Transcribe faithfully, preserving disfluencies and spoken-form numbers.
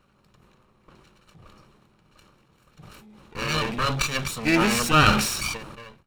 This sucks.